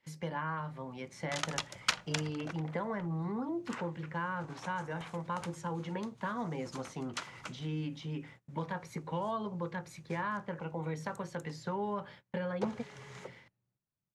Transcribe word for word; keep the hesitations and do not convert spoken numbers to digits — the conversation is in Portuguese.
esperavam e etcétera. E, então é muito complicado, sabe? Eu acho que é um papo de saúde mental mesmo, assim, de, de botar psicólogo, botar psiquiatra para conversar com essa pessoa, para ela entender.